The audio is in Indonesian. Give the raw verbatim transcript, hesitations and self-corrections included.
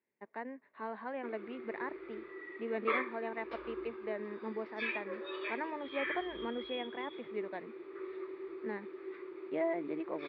Akan hal-hal yang lebih berarti dibandingkan hal yang repetitif dan membosankan. Karena manusia itu kan manusia yang kreatif gitu kan. Nah, ya jadi kok